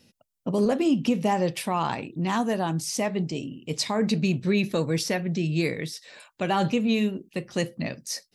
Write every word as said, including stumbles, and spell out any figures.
Well, let me give that a try. Now that I'm seventy, it's hard to be brief over seventy years, but I'll give you the Cliff Notes.